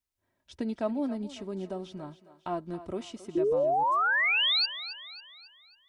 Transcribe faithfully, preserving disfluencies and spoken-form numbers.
что никому она ничего не должна, а одной проще себя баловать.